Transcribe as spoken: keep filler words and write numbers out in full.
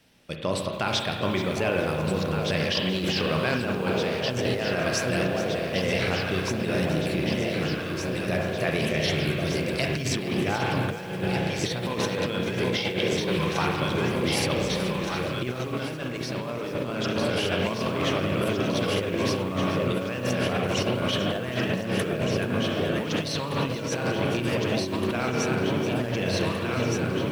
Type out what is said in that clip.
vagy azt a táskát, amiben az ellenálló mozgás teljes névsora benne volt, ezzel jellemezte hát Kubila egyik tevékenységét, az egy epizódját, és hát valószínűleg önbizonyos a pártban visszahozta. Én azonban nem emlékszem arra, hogy a másodszorosság maga és annyira a rendszerváltásokra sem jelent. Most viszont az ázsik, most viszont az ázsik,